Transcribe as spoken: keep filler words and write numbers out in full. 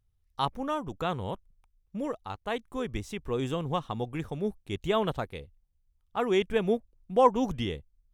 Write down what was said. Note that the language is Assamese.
আপোনাৰ দোকানত মোৰ আটাইতকৈ বেছি প্ৰয়োজন হোৱা সামগ্ৰীসমূহ কেতিয়াও নাথাকে আৰু এইটোৱে মোক বৰ দুখ দিয়ে।